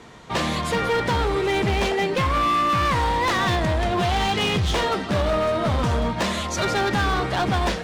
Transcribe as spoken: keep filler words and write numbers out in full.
幸福都没被拦腰 Where did you go 小小祷告吧